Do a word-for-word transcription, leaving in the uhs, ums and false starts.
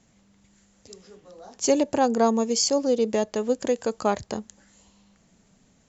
телепрограмма веселые ребята выкройка карта